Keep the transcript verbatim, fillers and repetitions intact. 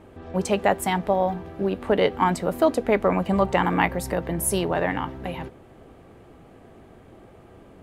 We take that sample, we put it onto a filter paper, and we can look down a microscope and see whether or not they have